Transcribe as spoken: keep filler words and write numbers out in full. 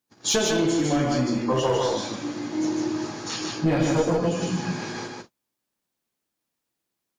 Сейчас снимайте, пожалуйста. Нет, что-то